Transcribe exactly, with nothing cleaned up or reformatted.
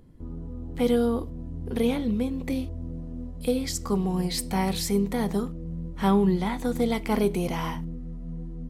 pero realmente es como estar sentado a un lado de la carretera.